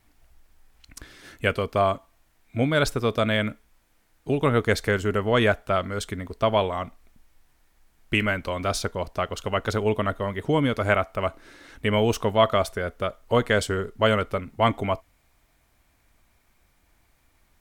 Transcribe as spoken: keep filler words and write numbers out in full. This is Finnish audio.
Ja tota, mun mielestä tota, niin, ulkonäkökeskeisyyden voi jättää myöskin niin kuin, tavallaan pimentoon tässä kohtaa, koska vaikka se ulkonäkö onkin huomiota herättävä, niin mä uskon vakaasti, että oikea syy Bajonettan vankkumat